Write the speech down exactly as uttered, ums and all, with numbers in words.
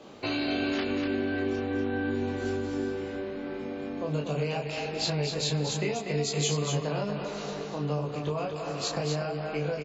Ondo etorriak izan gaitezen guztiak, edizkizun honetan, ondo okituak, Bizkaia irrati.